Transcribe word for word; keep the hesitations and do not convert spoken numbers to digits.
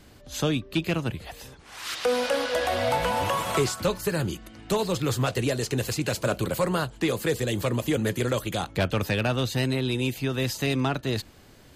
Soy Quique Rodríguez. Stock Ceramic. Todos los materiales que necesitas para tu reforma te ofrece la información meteorológica. catorce grados en el inicio de este martes.